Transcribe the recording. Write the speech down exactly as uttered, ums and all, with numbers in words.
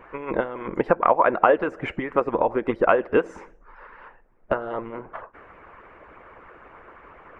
Ähm, ich habe auch ein altes gespielt, was aber auch wirklich alt ist. Ähm,